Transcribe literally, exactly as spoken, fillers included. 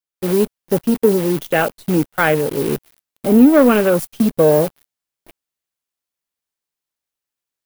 the, the people who reached out to me privately. And you were one of those people.